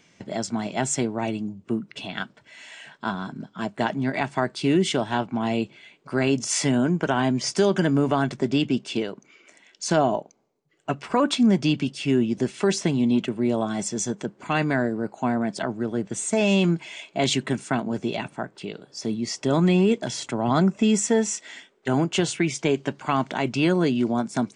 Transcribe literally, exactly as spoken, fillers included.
as my essay writing boot camp. Um, I've gotten your F R Qs. You'll have my grades soon, but I'm still going to move on to the D B Q. So approaching the D B Q, you, the first thing you need to realize is that the primary requirements are really the same as you confront with the F R Q. So you still need a strong thesis. Don't just restate the prompt. Ideally, you want something